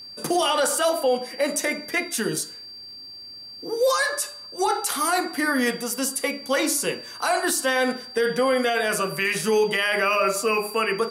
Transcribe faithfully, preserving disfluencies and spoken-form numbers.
pull out a cell phone and take pictures. What? What time period does this take place in? I understand they're doing that as a visual gag. Oh, it's so funny. But